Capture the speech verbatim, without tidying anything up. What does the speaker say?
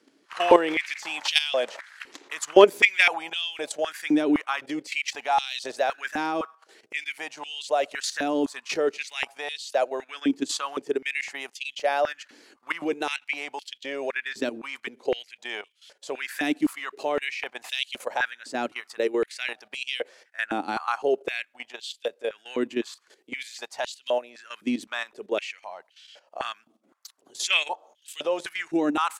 pouring into Team Challenge. It's one thing that we know, and it's one thing that we I do teach the guys, is that without individuals like yourselves and churches like this that were willing to sow into the ministry of Teen Challenge, we would not be able to do what it is that we've been called to do. So we thank you for your partnership, and thank you for having us out here today. We're excited to be here, and uh, I, I hope that we just that the Lord just uses the testimonies of these men to bless your heart. Um, so, for those of you who are not